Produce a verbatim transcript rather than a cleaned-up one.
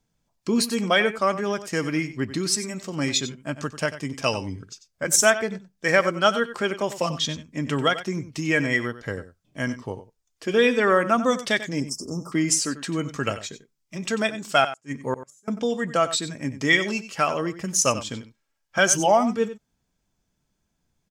boosting mitochondrial activity, reducing inflammation, and protecting telomeres. And second, they have another critical function in directing D N A repair, end quote. Today, there are a number of techniques to increase sirtuin production. Intermittent fasting, or a simple reduction in daily calorie consumption, has long been